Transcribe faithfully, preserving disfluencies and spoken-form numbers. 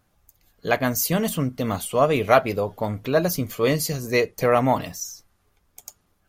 La canción es un tema suave y rápido con claras influencias de The Ramones.